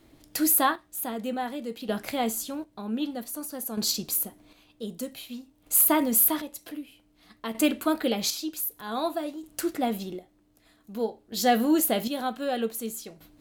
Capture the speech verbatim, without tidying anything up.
Tout ça, ça a démarré depuis leur création en mille neuf cent soixante Chips. Et depuis, ça ne s'arrête plus, à tel point que la chips a envahi toute la ville. Bon, j'avoue, ça vire un peu à l'obsession.